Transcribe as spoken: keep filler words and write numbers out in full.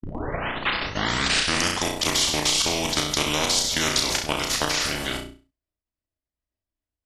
Helicopters were sold in the last years of manufacturing.